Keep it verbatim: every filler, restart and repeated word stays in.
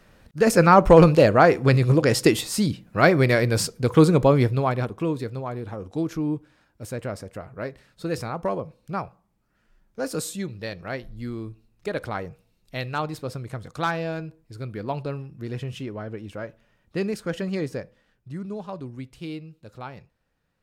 That's another problem there, right? When you look at stage C, right? When you're in the, the closing appointment, you have no idea how to close, you have no idea how to go through, et cetera, et cetera, right? So that's another problem. Now, let's assume then, right, you get a client, and now this person becomes your client, it's going to be a long-term relationship, whatever it is, right? Then next question here is that, do you know how to retain the client?